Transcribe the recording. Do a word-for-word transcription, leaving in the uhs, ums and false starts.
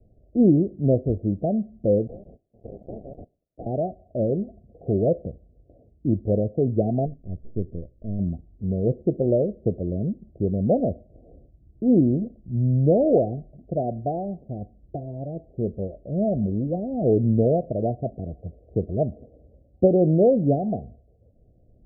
y necesitan pegs para el juguete. Y por eso llaman a Triple M. No es Triple A, Triple M tiene menos. Y Noah trabaja para Triple M. ¡Wow! Noah trabaja para Triple M. Pero no llama